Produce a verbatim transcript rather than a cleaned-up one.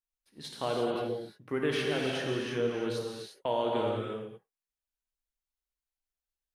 It's titled British Amateur Journalist Argo.